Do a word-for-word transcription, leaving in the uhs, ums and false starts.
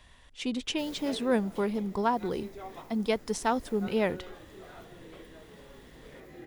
She'd change his room for him gladly, and get the south room aired.